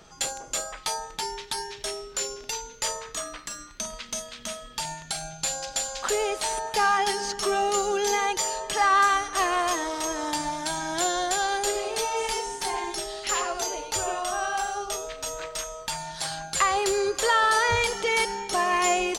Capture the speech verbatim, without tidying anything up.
Crystals grow like plants. Listen how they grow. I'm blinded by